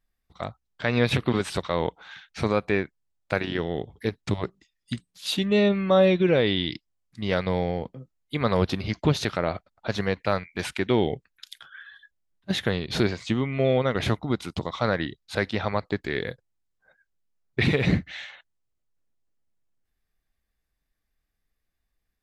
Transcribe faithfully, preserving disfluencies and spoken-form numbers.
とか、観葉植物とかを育てたりを、えっと、いちねんまえぐらいに、あの、今のお家に引っ越してから始めたんですけど、確かにそうですね。自分もなんか植物とかかなり最近ハマってて、で、